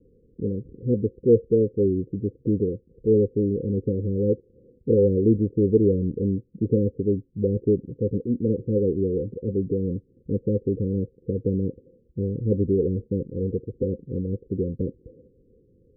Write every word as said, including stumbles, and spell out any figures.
you know, have the score there for you. If you just Google spoiler-free N H L highlights, it'll uh, lead you to a video, and, and you can actually watch it. It's like an eight-minute highlight reel of every game, and it's actually kind of nice. So I've done that. Uh, had to do it last night. I didn't get to start and watch the game, but